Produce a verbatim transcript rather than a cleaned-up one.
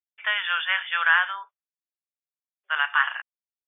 José Jurado de la Parra.